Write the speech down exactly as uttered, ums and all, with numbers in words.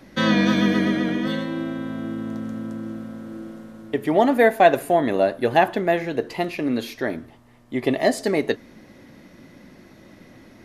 If you want to verify the formula, you'll have to measure the tension in the string. You can estimate the